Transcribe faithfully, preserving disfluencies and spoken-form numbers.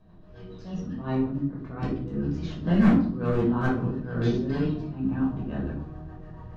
It says invite them for drive-throughs. They're not really liable with her, they hang out together.